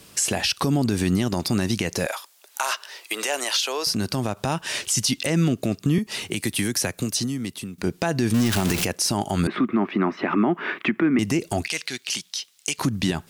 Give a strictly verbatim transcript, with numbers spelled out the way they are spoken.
slash comment devenir dans ton navigateur. Ah, une dernière chose, ne t'en va pas, si tu aimes mon contenu et que tu veux que ça continue mais tu ne peux pas devenir un des quatre cents en me soutenant financièrement, tu peux m'aider en quelques clics. Écoute bien,